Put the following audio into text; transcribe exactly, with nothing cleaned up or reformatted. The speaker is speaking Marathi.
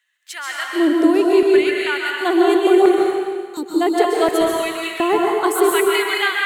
चालक म्हणतोय की ब्रेक लागत नाहीये म्हणून आपला चक्काच काय असे वाटते मला.